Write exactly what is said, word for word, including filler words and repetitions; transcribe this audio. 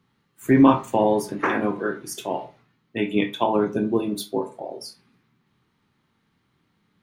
Fremont Falls in Hanover is tall, making it taller than Williamsport Falls.